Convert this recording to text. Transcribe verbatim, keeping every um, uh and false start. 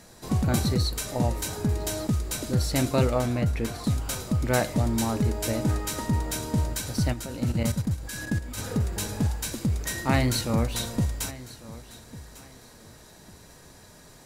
consists of the sample or matrix dry on multiplate, the sample inlet, ion source,